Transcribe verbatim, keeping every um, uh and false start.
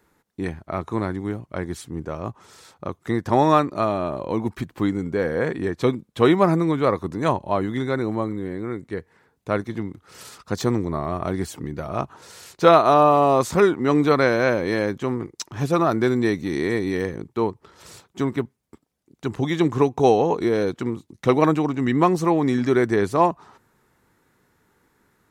예, 아, 그건 아니고요. 알겠습니다. 아, 굉장히 당황한, 아, 얼굴빛 보이는데, 예, 전, 저희만 하는 건 줄 알았거든요. 아, 육 일간의 음악여행을 이렇게, 다 이렇게 좀 같이 하는구나. 알겠습니다. 자, 아, 설 명절에, 예, 좀 해서는 안 되는 얘기, 예, 또, 좀 이렇게, 좀 보기 좀 그렇고, 예, 좀 결과론적으로 좀 민망스러운 일들에 대해서